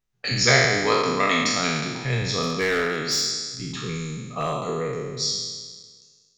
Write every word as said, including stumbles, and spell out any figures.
Exactly what the running time depends on varies between uh, algorithms.